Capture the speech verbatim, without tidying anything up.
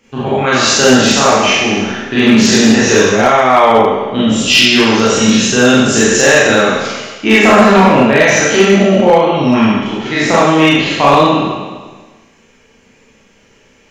um pouco mais distantes, tal, tipo, primo segundo, terceiro grau, uns tios assim distantes, etcétera. E eles estavam tendo uma conversa que eu não concordo muito, porque eles estavam meio que falando